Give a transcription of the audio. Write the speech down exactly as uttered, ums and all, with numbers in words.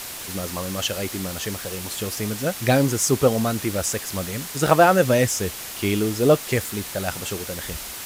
מהזמן ממה שראיתי מאנשים אחרים שעושים את זה, גם אם זה סופר רומנטי והסקס מדהים. וזו חוויה מבאסת, כאילו זה לא כיף להתקלח בשירות הנכים.